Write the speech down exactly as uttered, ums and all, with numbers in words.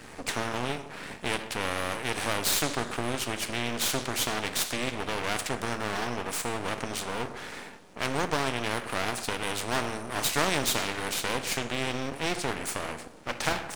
Currently, it, uh, it has super cruise, which means supersonic speed with no afterburner on, with a full weapons load. And we're buying an aircraft that, as one Australian senator said, should be an A thirty-five, attack